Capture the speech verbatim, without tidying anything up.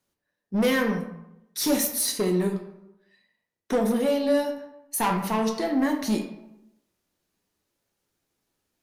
Man, qu'est-ce que tu fais là? Pour vrai, là, ça me fâche tellement, puis